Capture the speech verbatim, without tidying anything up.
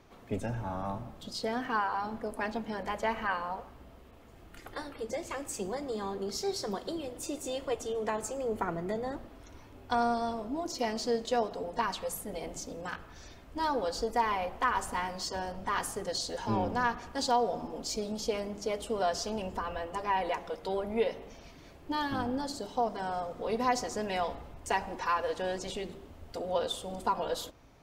品珍好，主持人好，各位观众朋友大家好。嗯，品珍想请问你哦，你是什么因缘契机会进入到心灵法门的呢？呃，目前是就读大学四年级嘛。那我是在大三升大四的时候，嗯、那那时候我母亲先接触了心灵法门，大概两个多月。那那时候呢，我一开始是没有在乎她的，就是继续读我的书，放我的书。